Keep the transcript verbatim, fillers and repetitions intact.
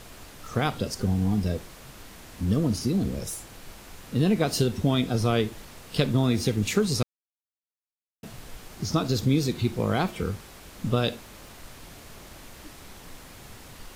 crap that's going on that no one's dealing with. And then it got to the point, as I kept going to these different churches, it's not just music people are after, but